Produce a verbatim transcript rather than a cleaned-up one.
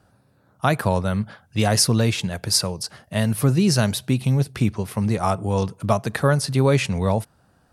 I call them the isolation episodes, and for these I'm speaking with people from the art world about the current situation we're all